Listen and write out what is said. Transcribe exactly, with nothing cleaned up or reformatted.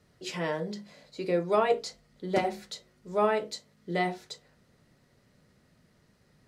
each hand. So you go right, left, right, left,